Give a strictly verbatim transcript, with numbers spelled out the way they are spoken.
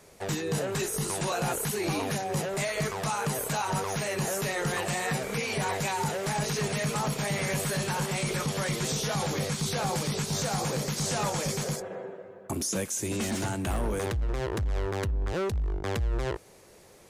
And this is what I see. Everybody stops and is staring at me. I got passion in my pants and I ain't afraid to show it. Show it, show it, show it. I'm sexy and I know it.